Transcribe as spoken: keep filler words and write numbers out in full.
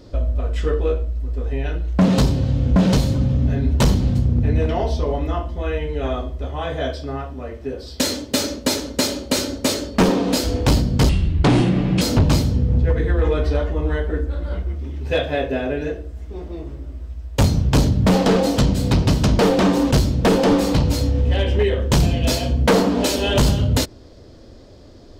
a, a triplet with the hand. And, and then also I'm not playing, uh, the hi-hat's not like this. Did you ever hear a Led Zeppelin record that had that in it? Cashmere.